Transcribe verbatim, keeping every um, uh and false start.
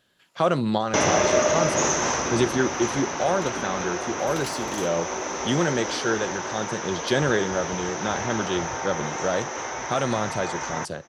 how to monetize your content. Because if you're if you are the founder, if you are the C E O, you want to make sure that your content is generating revenue, not hemorrhaging revenue, right? How to monetize your content.